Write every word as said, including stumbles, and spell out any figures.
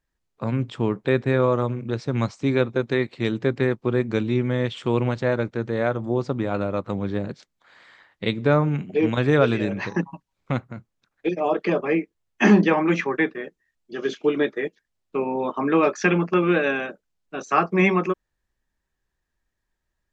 हम छोटे थे और हम जैसे मस्ती करते थे, खेलते थे, पूरे गली में शोर मचाए रखते थे यार, वो सब याद आ रहा था मुझे आज। एकदम अरे मजे बिल्कुल वाले दिन थे। यार। अरे और क्या भाई। जब हम लोग छोटे थे, जब स्कूल में थे, तो हम लोग अक्सर मतलब अ, साथ में ही मतलब